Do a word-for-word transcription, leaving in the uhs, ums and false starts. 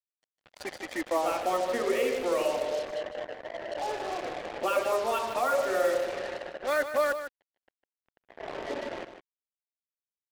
sixty-two five. Platform two, April. Platform one, Parker. Park, park.